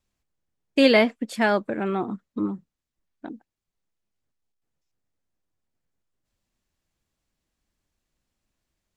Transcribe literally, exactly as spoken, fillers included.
Sí, la he escuchado, pero no, no. No.